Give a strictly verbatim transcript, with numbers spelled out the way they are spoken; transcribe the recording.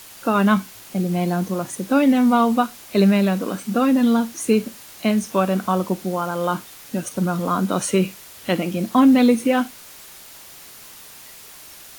Kaana, eli meillä on tulossa se toinen vauva, eli meillä on tulossa toinen lapsi ensi vuoden alkupuolella, josta me ollaan tosi jotenkin onnellisia.